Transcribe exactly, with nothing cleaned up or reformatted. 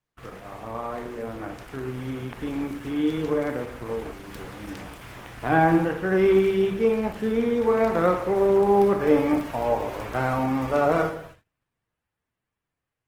Cry on a shrieking sea where the floating, and the shrieking sea where the floating all down the